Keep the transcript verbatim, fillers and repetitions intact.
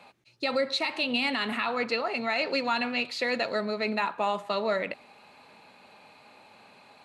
Yeah, we're checking in on how we're doing, right? We want to make sure that we're moving that ball forward.